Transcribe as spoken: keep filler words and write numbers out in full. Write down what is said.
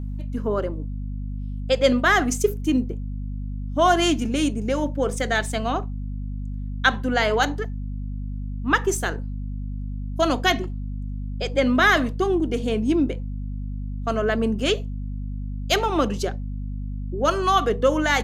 hoore mum eɗen mbaawi siftinde hooreeji leydi Léopold Sédar Senghor, Abdoulaye Wade, Macky Sall, kono kadi eɗen mbaawi tongude heen yimɓe hono Lamine Gueye e Mamadou Dia wonnooɓe dowlaaji